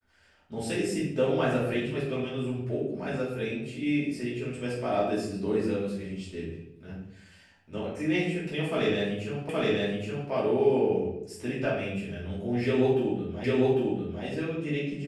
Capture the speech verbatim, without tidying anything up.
Não sei se tão mais à frente, mas pelo menos um pouco mais à frente, se a gente não tivesse parado esses dois anos que a gente teve, né? Não, que nem, a gente, que nem eu falei, né? A gente não falei, né? A gente não parou estritamente, né? Não congelou tudo, mas gelou tudo. Mas eu diria que